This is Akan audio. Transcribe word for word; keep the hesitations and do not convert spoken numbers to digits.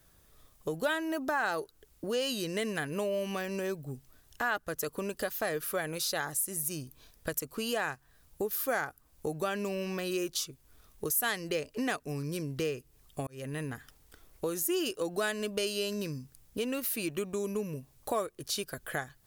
Oguanneba a weeyi ne n'ano nwoma no egu a pataku no kafa a efura no hyɛ ase dzi. Pataku yi a ofura oguanno nwoma yi akyi. Osiandɛ na onnyim dɛ ɔyɛ ne na. Odzii oguanneba yi enyim, ne no fi dodow no mu kɔɔ ekyi kakra.